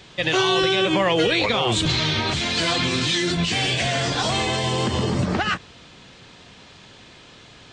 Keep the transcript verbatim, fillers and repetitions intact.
Get it all together for a week off. W K L O